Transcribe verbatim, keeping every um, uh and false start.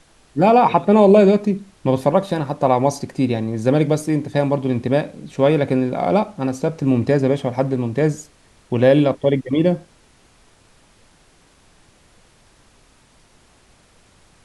لا لا، حتى انا والله دلوقتي ما بتفرجش انا حتى على مصر كتير، يعني الزمالك بس إيه، انت فاهم برضو الانتماء شويه، لكن لا لا، انا السبت الممتاز يا باشا والحد الممتاز وليالي الابطال الجميله.